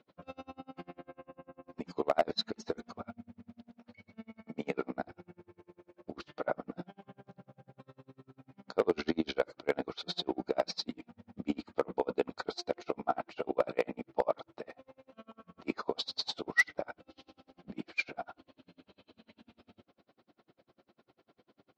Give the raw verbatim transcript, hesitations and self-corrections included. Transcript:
Nikolaevská cerkva, mírna, úspravná. Kao žižak pre nego što se ugasi, bih proboden krstačomača u areni porte. Tihost sušta, diša.